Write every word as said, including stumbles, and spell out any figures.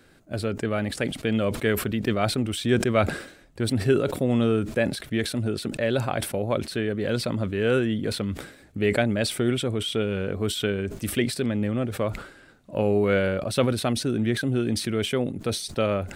Altså, det var en ekstremt spændende opgave, fordi det var, som du siger, det var, det var sådan en hæderkronet dansk virksomhed, som alle har et forhold til, og vi alle sammen har været i, og som vækker en masse følelser hos, øh, hos øh, de fleste, man nævner det for. Og, øh, og så var det samtidig en virksomhed, en situation, der, der,